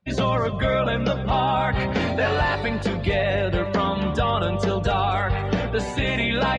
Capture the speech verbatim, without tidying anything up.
Or a girl in the park, they're laughing together from dawn until dark. The city lights